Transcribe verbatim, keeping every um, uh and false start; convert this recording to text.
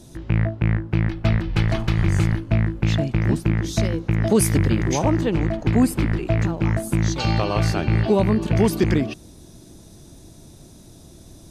Pusti priču. U ovom trenutku. Pusti priču. Talasanje. U ovom trenutku. Pusti priču.